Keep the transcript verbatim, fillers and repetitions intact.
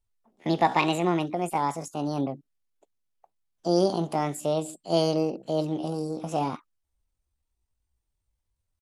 Mi papá en ese momento me estaba sosteniendo. Y entonces él, él, él, o sea,